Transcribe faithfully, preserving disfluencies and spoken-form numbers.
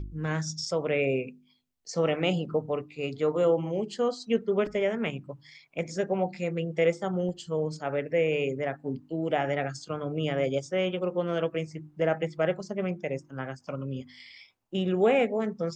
más sobre, sobre México, porque yo veo muchos youtubers de allá de México. Entonces como que me interesa mucho saber de, de la cultura, de la gastronomía de allá. Ese yo creo que uno de los princip- de las principales cosas que me interesan, la gastronomía. Y luego, entonces,